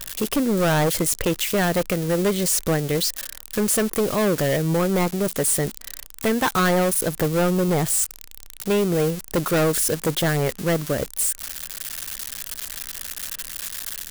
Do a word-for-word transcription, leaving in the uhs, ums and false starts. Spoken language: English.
he can derive his patriotic and religious splendors from something older and more magnificent than the Isles of the Romanesque, namely the groves of the giant redwoods.